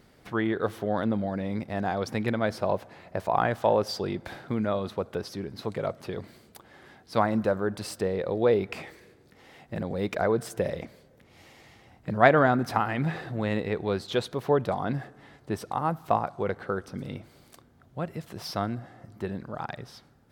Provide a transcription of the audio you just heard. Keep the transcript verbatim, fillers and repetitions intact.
three or four in the morning, and I was thinking to myself, if I fall asleep, who knows what the students will get up to. So I endeavored to stay awake, and awake I would stay. And right around the time when it was just before dawn, this odd thought would occur to me. What if the sun didn't rise?